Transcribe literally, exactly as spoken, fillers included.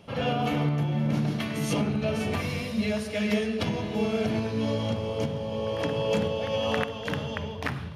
Son las niñas que hay en tu pueblo.